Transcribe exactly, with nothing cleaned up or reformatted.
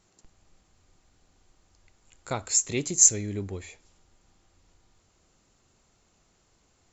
как встретить свою любовь